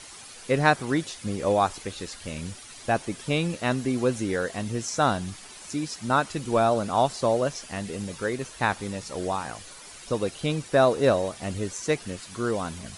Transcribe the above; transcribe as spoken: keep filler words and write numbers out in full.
It hath reached me, O auspicious king, that the king and the wazir and his son ceased not to dwell in all solace and in the greatest happiness a while, till the king fell ill, and his sickness grew on him.